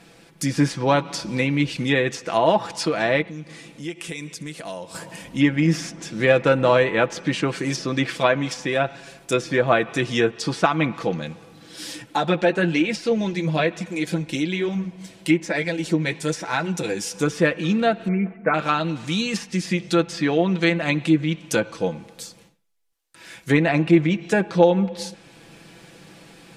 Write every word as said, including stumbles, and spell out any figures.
Dieses Wort nehme ich mir jetzt auch zu eigen. Ihr kennt mich auch. Ihr wisst, wer der neue Erzbischof ist, und ich freue mich sehr, dass wir heute hier zusammenkommen. Aber bei der Lesung und im heutigen Evangelium geht es eigentlich um etwas anderes. Das erinnert mich daran, wie ist die Situation, wenn ein Gewitter kommt. Wenn ein Gewitter kommt,